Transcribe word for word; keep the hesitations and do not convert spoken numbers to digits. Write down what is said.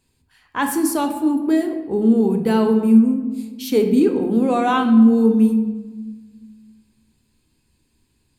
a ti sọ fún un pé òun ò da omi rú, ṣebí òun rọra ń mu omi